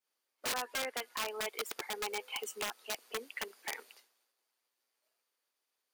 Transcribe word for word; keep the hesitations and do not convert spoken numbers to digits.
Whether that eyelid is permanent has not yet been confirmed.